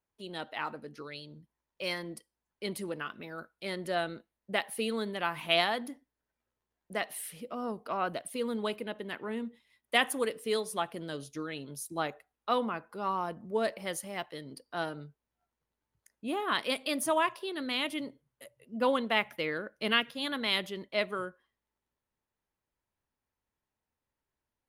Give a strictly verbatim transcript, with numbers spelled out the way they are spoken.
waking up out of a dream and into a nightmare. And um, that feeling that I had, that, fe- oh God, that feeling waking up in that room, that's what it feels like in those dreams. Like, oh my God, what has happened? Um, yeah. And, and so I can't imagine going back there, and I can't imagine ever